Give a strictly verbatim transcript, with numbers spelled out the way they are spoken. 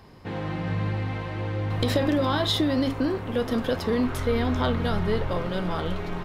I februar tjue nitten lå temperaturen tre komma fem grader over normalen.